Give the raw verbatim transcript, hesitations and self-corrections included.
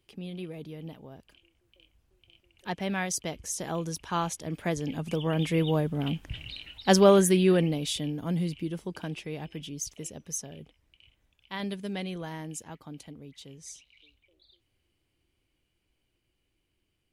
Community Radio Network. I pay my respects to elders past and present of the Wurundjeri Woiwurrung, as well as the Yuin Nation, on whose beautiful country I produced this episode, and of the many lands our content reaches.